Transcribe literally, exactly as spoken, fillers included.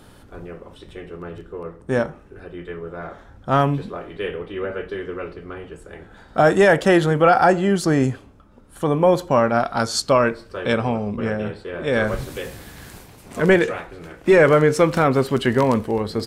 And you're obviously tuned to a major chord. Yeah. How do you deal with that? Um, Just like you did, or do you ever do the relative major thing? Uh, yeah, occasionally, but I, I usually, for the most part, I, I start Stay at home. Yeah, is, yeah. yeah. So a bit I mean, track, isn't it? Yeah, but I mean, sometimes that's what you're going for. So